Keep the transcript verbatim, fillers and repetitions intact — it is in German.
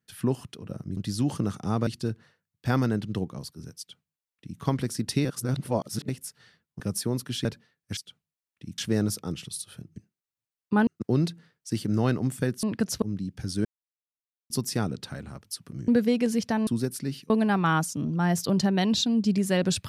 Flucht oder die Suche nach Arbeit permanentem Druck ausgesetzt. Die Komplexität des Vorsichts und Migrationsgeschehen ist die Schwernis, Anschluss zu finden. Man und sich im neuen Umfeld um die persönliche und soziale Teilhabe zu bemühen. Bewege sich dann zusätzlich gezwungenermaßen, meist unter Menschen, die dieselbe Sprache